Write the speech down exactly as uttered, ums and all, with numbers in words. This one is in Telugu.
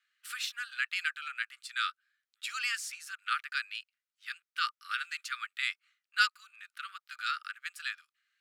ప్రొఫెషనల్ నటీనటులు నటించిన జూలియస్ సీజర్ నాటకాన్ని ఎంత ఆనందించామంటే నాకు నిద్రమత్తుగా అనిపించలేదు.